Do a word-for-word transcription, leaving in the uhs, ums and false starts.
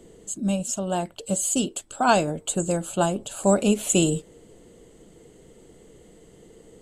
may select a seat prior to their flight for a fee.